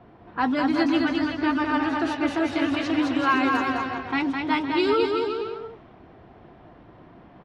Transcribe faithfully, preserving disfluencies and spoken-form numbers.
आप जल्दी जल्दी करिए, सब्सक्राइब कर लो तो स्पेशल सेलिब्रेशन वीडियो आएगा। Thank you.